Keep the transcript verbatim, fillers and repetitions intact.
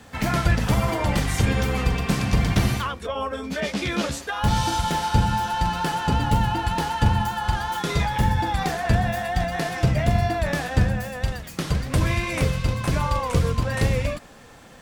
Coming home soon. I'm gonna make you a star.